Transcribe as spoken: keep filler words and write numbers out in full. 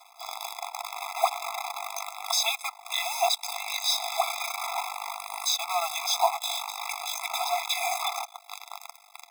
Second, yes, please. Similar new slots, please, because I can.